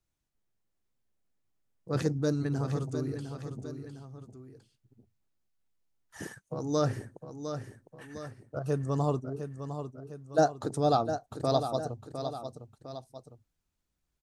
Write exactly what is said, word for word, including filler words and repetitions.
واخد بال منها هاردوير. والله والله والله واخد بال هاردوير. لا كنت بلعب لا كنت بلعب فترة كنت بلعب فترة كنت بلعب فترة